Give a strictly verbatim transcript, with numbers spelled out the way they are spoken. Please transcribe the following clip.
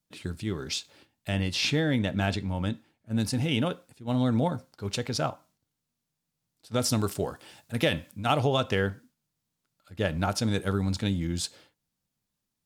to your viewers. And it's sharing that magic moment and then saying, hey, you know what? If you want to learn more, go check us out. So that's number four. And again, not a whole lot there. Again, not something that everyone's going to use.